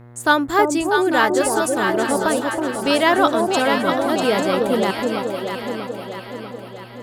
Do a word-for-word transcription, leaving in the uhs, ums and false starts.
ସମ୍ଭାଜୀଙ୍କୁ ରାଜସ୍ୱ ସଂଗ୍ରହ ପାଇଁ ବେରାର ଅଞ୍ଚଳ ମଧ୍ୟ ଦିଆଯାଇଥିଲା।